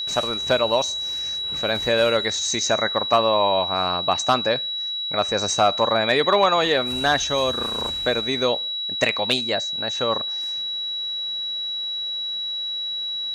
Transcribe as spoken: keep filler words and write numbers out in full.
a pesar del cero dos. Diferencia de oro que sí se ha recortado uh, bastante gracias a esa torre de medio. Pero bueno, oye, Nashor perdido, entre comillas. Nashor